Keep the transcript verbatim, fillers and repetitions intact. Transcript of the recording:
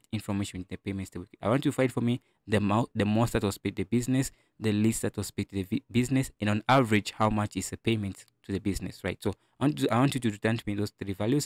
information, the payments. I want to find for me the amount, the most that was paid to the business, the least that was paid to the business, and on average, how much is the payment to the business, right? So I want, to, I want you to return to me those three values,